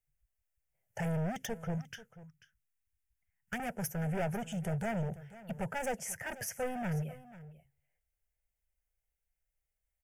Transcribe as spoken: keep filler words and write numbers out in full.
Tajemniczy klucz. Ania postanowiła wrócić do domu i pokazać skarb swojej mamie.